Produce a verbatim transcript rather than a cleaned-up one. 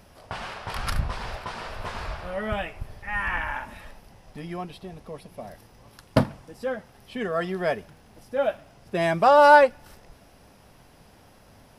All right. Ah. Do you understand the course of fire? Yes, sir. Shooter, are you ready? Let's do it. Stand by.